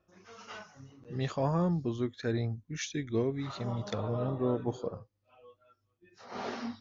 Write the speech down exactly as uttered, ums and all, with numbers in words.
می خواهم بزرگترین گوشت گاوی که می توانم را بخورم.